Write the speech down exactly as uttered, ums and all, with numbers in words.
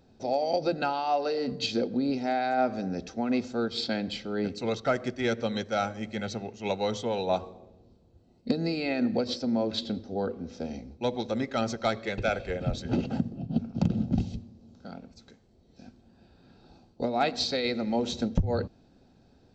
All the knowledge that we have in the twenty-first century. Että sulla olisi kaikki tieto, mitä ikinä sulla voisi olla. In the end, what's the most important thing? Lopulta mikä on se kaikkein tärkein asia? Got it. Okay. Well, I'd say the most important